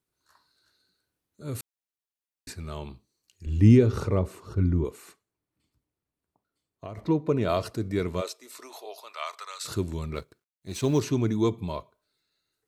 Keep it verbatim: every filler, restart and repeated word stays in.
Sy naam, Leegraf geloof. Hardklop aan die agterdeur was die vroegoggend harder as gewoonlik, en sommer so met die oopmaak.